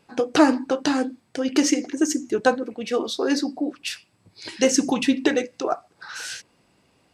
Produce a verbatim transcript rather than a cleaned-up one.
Tanto, tanto, tanto, y que siempre se sintió tan orgulloso de su cucho, de su cucho intelectual.